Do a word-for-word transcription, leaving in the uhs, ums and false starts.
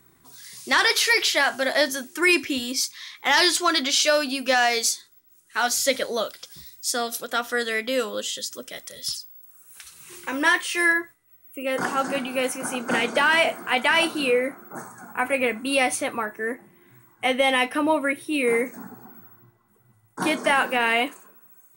Not a trick shot, but it's a three-piece. And I just wanted to show you guys how sick it looked. So without further ado, let's just look at this. I'm not sure if you guys, how good you guys can see, but I die, I die here after I get a B S hit marker. And then I come over here, get that guy,